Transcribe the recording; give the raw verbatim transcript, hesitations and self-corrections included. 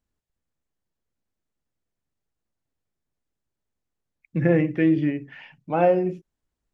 Entendi. Mas